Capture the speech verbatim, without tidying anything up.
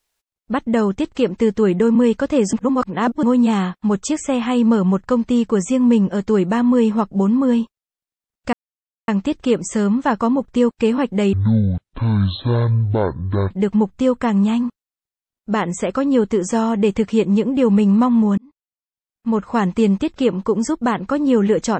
Bắt đầu tiết kiệm từ tuổi đôi mươi có thể dùng một app, ngôi nhà, một chiếc xe hay mở một công ty của riêng mình ở tuổi ba mươi hoặc bốn mươi. Càng tiết kiệm sớm và có mục tiêu, kế hoạch đầy đủ thời gian, bạn đạt được mục tiêu càng nhanh. Bạn sẽ có nhiều tự do để thực hiện những điều mình mong muốn. Một khoản tiền tiết kiệm cũng giúp bạn có nhiều lựa chọn